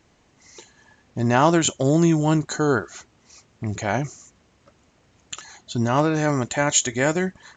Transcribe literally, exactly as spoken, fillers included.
And now there's only one curve. Okay? So now that I have them attached together,